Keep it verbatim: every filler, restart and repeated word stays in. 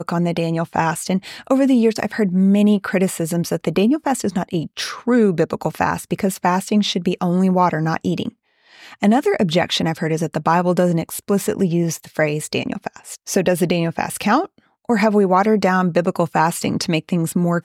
book on the Daniel fast. And over the years, I've heard many criticisms that the Daniel fast is not a true biblical fast because fasting should be only water, not eating. Another objection I've heard is that the Bible doesn't explicitly use the phrase Daniel fast. So does the Daniel fast count? Or have we watered down biblical fasting to make things more